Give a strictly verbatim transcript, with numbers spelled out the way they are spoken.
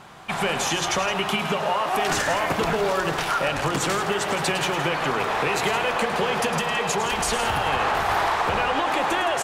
Defense just trying to keep the offense off the board and preserve this potential victory. He's got it complete to Diggs right side. And now look at this.